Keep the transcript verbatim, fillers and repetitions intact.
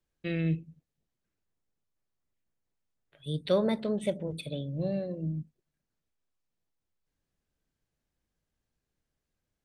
हम्म। वही तो मैं तुमसे पूछ रही हूँ।